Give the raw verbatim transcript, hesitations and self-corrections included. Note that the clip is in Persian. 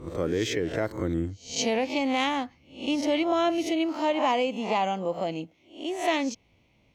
مطالعه شرکت کنیم؟ چرا که نه؟ اینطوری ما هم میتونیم کاری برای دیگران بکنیم. این زنجیره